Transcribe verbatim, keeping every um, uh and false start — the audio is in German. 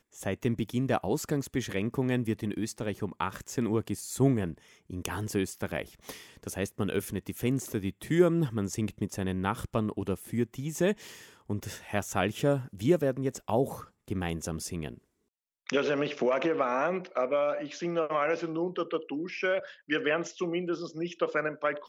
Seit dem Beginn der Ausgangsbeschränkungen wird in Österreich um achtzehn Uhr gesungen, in ganz Österreich. Das heißt, man öffnet die Fenster, die Türen, man singt mit seinen Nachbarn oder für diese. Und Herr Salcher, wir werden jetzt auch gemeinsam singen. Ja, Sie haben mich vorgewarnt, aber ich singe normalerweise nur unter der Dusche. Wir werden es zumindest nicht auf einem Balkon